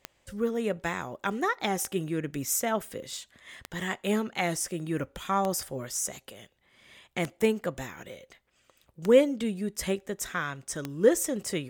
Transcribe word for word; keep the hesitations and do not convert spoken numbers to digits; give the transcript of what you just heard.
it's really about. I'm not asking you to be selfish, but I am asking you to pause for a second and think about it. When do you take the time to listen to